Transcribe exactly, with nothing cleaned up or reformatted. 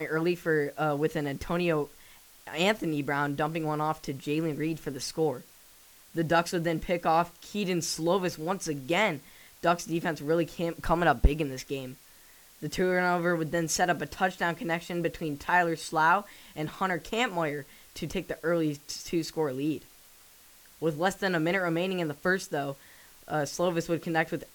early for uh, with an Antonio Anthony Brown dumping one off to Jalen Reed for the score. The Ducks would then pick off Keaton Slovis once again. Ducks defense really came, coming up big in this game. The turnover would then set up a touchdown connection between Tyler Slough and Hunter Kampmoyer to take the early two-score lead. With less than a minute remaining in the first, though, uh, Slovis would connect with